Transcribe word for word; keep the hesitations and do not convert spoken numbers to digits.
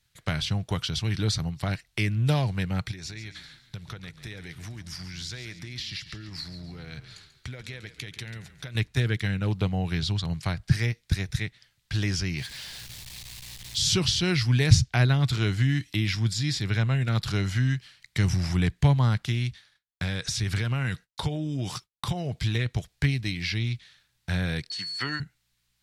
passion, quoi que ce soit. Et là, ça va me faire énormément plaisir de me connecter avec vous et de vous aider si je peux vous euh, plugger avec quelqu'un, vous connecter avec un autre de mon réseau. Ça va me faire très, très, très plaisir. Sur ce, je vous laisse à l'entrevue et je vous dis, c'est vraiment une entrevue que vous ne voulez pas manquer. Euh, c'est vraiment un cours complet pour P D G euh, qui veut